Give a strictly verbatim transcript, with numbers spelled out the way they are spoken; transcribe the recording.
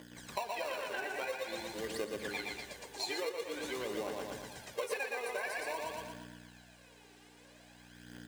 Call nine five two, four seven three, zero two zero one. What's in it, basketball?